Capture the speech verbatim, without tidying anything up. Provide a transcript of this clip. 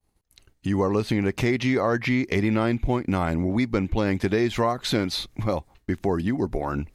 You are listening to K G R G eighty-nine point nine, where we've been playing today's rock since, well, before you were born.